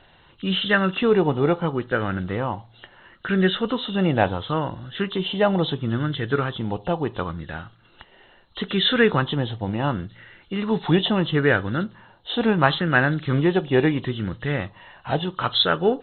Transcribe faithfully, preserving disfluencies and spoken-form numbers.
이 시장을 키우려고 노력하고 있다고 하는데요. 그런데 소득 수준이 낮아서 실제 시장으로서 기능은 제대로 하지 못하고 있다고 합니다. 특히 술의 관점에서 보면 일부 부유층을 제외하고는 술을 마실 만한 경제적 여력이 되지 못해 아주 값싸고